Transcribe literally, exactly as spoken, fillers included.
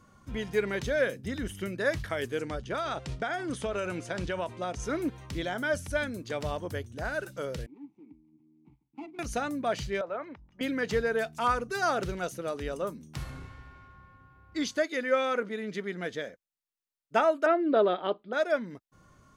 Bildirmece, dil üstünde kaydırmaca. Ben sorarım, sen cevaplarsın. Bilemezsen cevabı bekler, öğren. Hazırsan başlayalım. Bilmeceleri ardı ardına sıralayalım. İşte geliyor birinci bilmece. Daldan dala atlarım.